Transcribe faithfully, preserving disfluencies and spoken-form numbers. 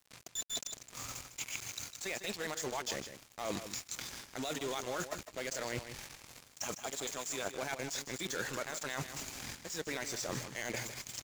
So yeah, thanks very much for watching. Um, I'd love to do a lot more, but I guess I don't really have, I guess we have to see that, what happens in the future. But as for now, this is a pretty nice system, and